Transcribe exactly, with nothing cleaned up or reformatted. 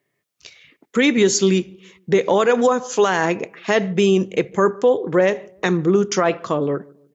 Previously, the Ottawa flag had been a purple, red, and blue tricolor.